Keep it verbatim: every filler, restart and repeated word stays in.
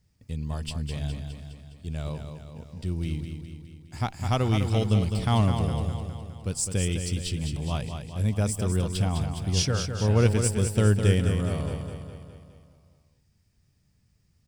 in marching band? You know, do we, how, how do we hold them accountable but stay teaching in the light? I think that's the real challenge. Sure. Or what if it's the third day in a row?